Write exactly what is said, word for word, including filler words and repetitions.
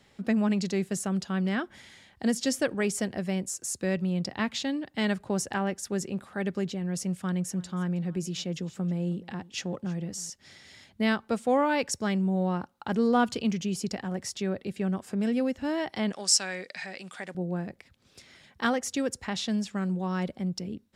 I've been wanting to do for some time now. And it's just that recent events spurred me into action. And of course, Alex was incredibly generous in finding some time in her busy schedule for me at short notice. Now, before I explain more, I'd love to introduce you to Alex Stewart if you're not familiar with her, and also her incredible work. Alex Stewart's passions run wide and deep.